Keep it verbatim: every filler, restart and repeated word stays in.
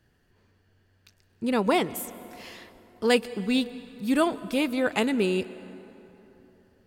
you know, wins. Like, we, you don't give your enemy